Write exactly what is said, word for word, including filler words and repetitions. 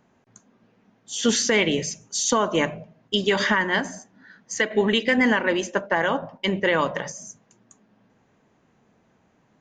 Sus series "Zodiac" y "Johannes" se publican en la revista Tarot, entre otras.